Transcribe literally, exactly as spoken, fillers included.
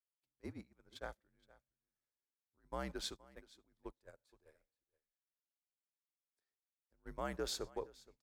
maybe even this afternoon, remind us of the things that we've looked at today. And remind us of what we need